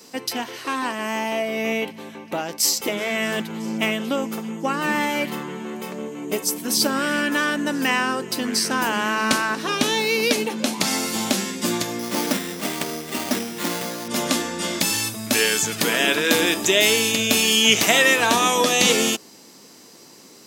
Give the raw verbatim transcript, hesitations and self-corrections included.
to hide, but stand and look wide. It's the sun on the mountainside. There's a better day headed our way.